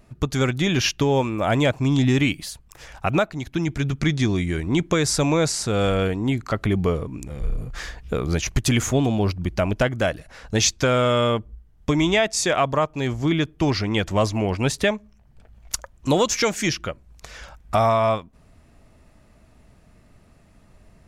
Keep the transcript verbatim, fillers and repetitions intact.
подтвердили, что они отменили рейс. Однако никто не предупредил ее ни по СМС, ни как-либо, значит, по телефону, может быть, там и так далее. Значит, поменять обратный вылет тоже нет возможности. Но вот в чем фишка.